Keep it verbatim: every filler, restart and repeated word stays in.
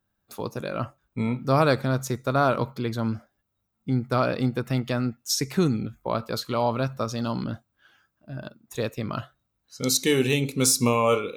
två till det då. Mm. Då hade jag kunnat sitta där och liksom inte, inte tänka en sekund på att jag skulle avrättas inom eh, tre timmar. Så en skurhink med smör,